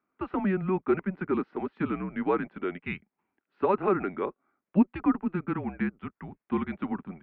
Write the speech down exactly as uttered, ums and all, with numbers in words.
సమయంలో కనిపించగల సమస్యలను నివారించడానికి సాధారణంగా పొత్తి కడుపు దగ్గర ఉండే జుట్టు తొలగించబడుతుంది.